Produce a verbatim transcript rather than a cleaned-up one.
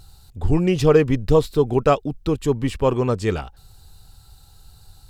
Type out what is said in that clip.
ঘূর্ণিঝড়ে বিধ্বস্ত গোটা উত্তর চব্বিশ পরগনা জেলা